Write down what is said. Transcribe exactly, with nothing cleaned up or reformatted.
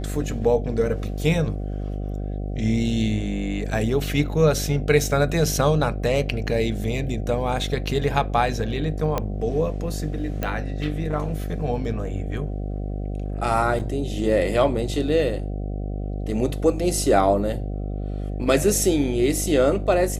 futebol quando eu era pequeno, e aí eu fico assim prestando atenção na técnica e vendo, então acho que aquele rapaz ali, ele tem uma boa possibilidade de virar um fenômeno aí, viu? Ah, entendi. É, realmente ele é... tem muito potencial, né? Mas assim, esse ano parece